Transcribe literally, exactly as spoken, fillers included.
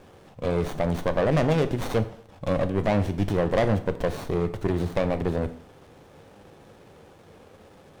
Stanisława Lema. No i oczywiście odbywają się Digital Dragons, podczas których został nagrodzony